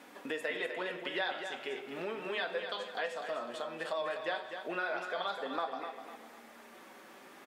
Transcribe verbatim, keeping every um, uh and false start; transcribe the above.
desde ahí le pueden pillar, así que muy muy atentos a esa zona. Nos han dejado ver ya una de las cámaras del mapa.